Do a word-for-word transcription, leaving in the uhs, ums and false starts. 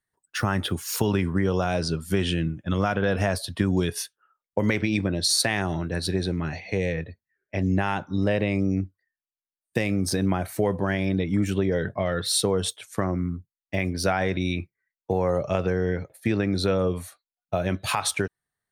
trying to fully realize a vision. And a lot of that has to do with, or maybe even a sound as it is in my head, and not letting things in my forebrain that usually are, are sourced from anxiety or other feelings of uh, imposter